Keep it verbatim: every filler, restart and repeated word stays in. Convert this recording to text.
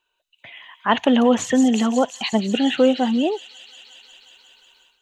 عارفة اللي هو السِن اللي هو إحنا كبرنا شوية فاهمين؟